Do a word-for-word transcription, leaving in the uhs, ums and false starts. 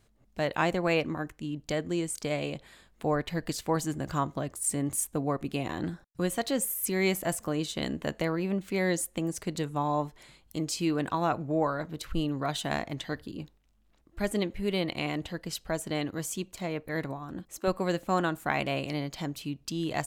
But either way, it marked the deadliest day for Turkish forces in the conflict since the war began. It was such a serious escalation that there were even fears things could devolve into an all-out war between Russia and Turkey. President Putin and Turkish President Recep Tayyip Erdogan spoke over the phone on Friday in an attempt to de-escalate